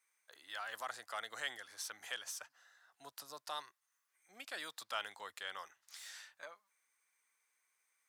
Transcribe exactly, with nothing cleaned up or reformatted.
ja ei varsinkaan niin kuin hengellisessä mielessä. Mutta tota, mikä juttu tämä nyt oikein on?